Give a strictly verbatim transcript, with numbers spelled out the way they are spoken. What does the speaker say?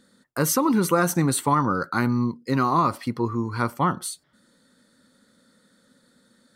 As someone whose last name is Farmer, I'm in awe of people who have farms.